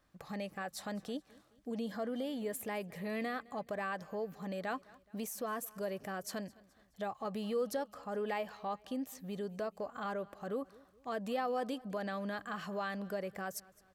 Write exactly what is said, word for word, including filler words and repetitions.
भनेका छन् कि उनीहरूले यसलाई घृणा अपराध हो भनेर विश्वास गरेका छन् र अभियोजकहरूलाई हकिन्स विरुद्धको आरोपहरू अद्यावधिक बनाउन आह्वान गरेका छन्।